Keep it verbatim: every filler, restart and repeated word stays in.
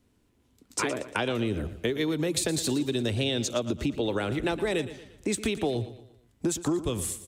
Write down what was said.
to I, it. I don't either. It, it would make sense to leave it in the hands of the people around here. Now, granted, these people, this group of